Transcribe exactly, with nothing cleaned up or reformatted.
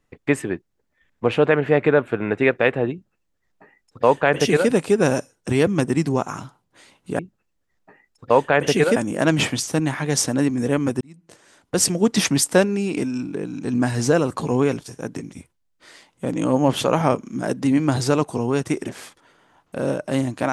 كسبت. برشلونه تعمل فيها كده في النتيجه بتاعتها دي؟ تتوقع انت باشا كده؟ كده كده ريال مدريد واقعة يعني. تتوقع انت باشا كده كده يعني انا مش مستني حاجة السنة دي من ريال مدريد، بس ما كنتش مستني ال- ال- المهزلة الكروية اللي بتتقدم دي. يعني هما بصراحة مقدمين مهزلة كروية تقرف. آه، ايا كان